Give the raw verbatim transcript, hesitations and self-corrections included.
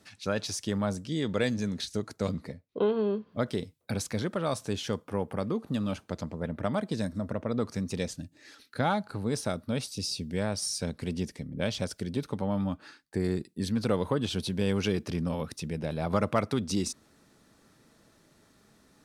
Человеческие мозги, брендинг, штука тонкая. Угу. Окей. Расскажи, пожалуйста, еще про продукт немножко, потом поговорим про маркетинг, но про продукт интересно. Как вы соотносите себя с кредитками? Да? Сейчас кредитку, по-моему, ты из метро выходишь, у тебя и уже и три новых тебе дали, а в аэропорту десять.